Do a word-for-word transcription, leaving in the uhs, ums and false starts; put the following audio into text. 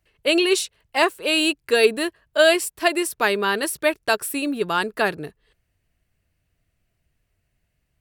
English F A یِکۍ قٲیدٕ ٲسۍ تھدِس پیمانَس پٮ۪ٹھ تقسیٖم یِوان کرنہٕ۔